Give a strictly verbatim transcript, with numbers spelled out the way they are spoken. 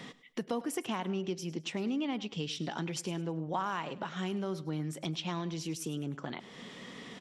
The Focus Academy gives you the training and education to understand the why behind those wins and challenges you're seeing in clinic.